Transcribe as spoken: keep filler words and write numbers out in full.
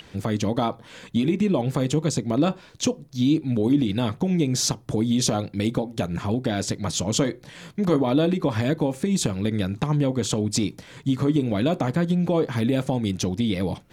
浪費咗噶，而呢啲浪費咗嘅食物咧，足以每年啊供應十倍以上美國人口嘅食物所需。咁佢話咧，呢個係一個非常令人擔憂嘅數字，而佢認為咧，大家應該喺呢一方面做啲嘢。